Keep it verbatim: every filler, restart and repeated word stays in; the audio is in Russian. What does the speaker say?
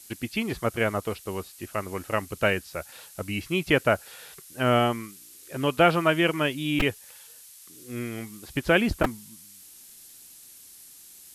джи пи ти, несмотря на то, что вот Стефан Вольфрам пытается объяснить это. Но даже, наверное, и специалистам